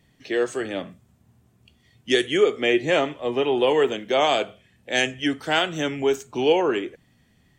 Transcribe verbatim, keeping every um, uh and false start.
care for him. Yet you have made him a little lower than God, and you crown him with glory